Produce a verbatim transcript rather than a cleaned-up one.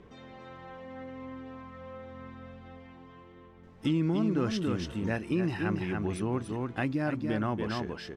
ایمان داشتیم در این حمله بزرگ اگر بنا باشه